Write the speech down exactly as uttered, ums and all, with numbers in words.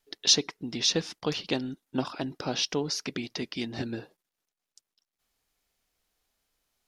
schickten die Schiffbrüchigen noch ein paar Stoßgebete gen Himmel.